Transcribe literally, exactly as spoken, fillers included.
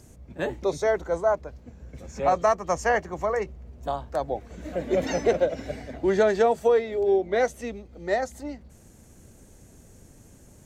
É? Tô certo com as datas? Tá certo. A data tá certa que eu falei? Tá. Tá bom. O Janjão foi o mestre... Mestre...